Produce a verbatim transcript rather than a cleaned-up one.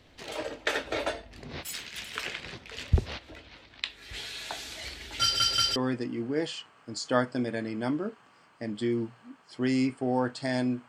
Story that you wish, and start them at any number, and do three, four, ten,